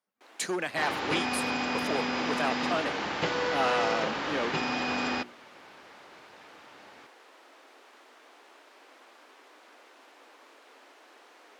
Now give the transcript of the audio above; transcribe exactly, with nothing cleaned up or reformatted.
two and a half weeks before without punting. Uh, you know.